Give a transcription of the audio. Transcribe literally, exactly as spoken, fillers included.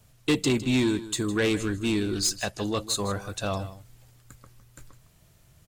It debuted to rave reviews at the Luxor Hotel.